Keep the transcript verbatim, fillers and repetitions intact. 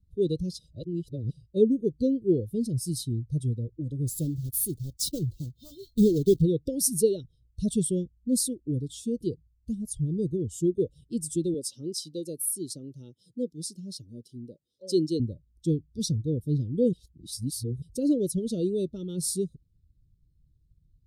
获得他想要的东西。而如果跟我分享事情，他觉得我都会酸他、刺他、呛他，因为我对朋友都是这样。他却说那是我的缺点，但他从来没有跟我说过，一直觉得我长期都在刺伤他，那不是他想要听的。渐渐的就不想跟我分享任何事实，加上我从小因为爸妈失和。